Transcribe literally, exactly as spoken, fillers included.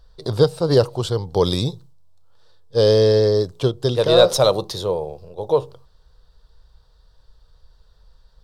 δεν θα διαρκούσε πολύ. Ε, και τελικά... Γιατί ήταν τσαλαβούτης ο κόκκος.